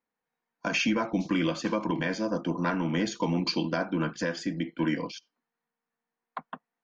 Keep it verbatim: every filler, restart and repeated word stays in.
Així va complir la seva promesa de tornar només com un soldat d'un exèrcit victoriós.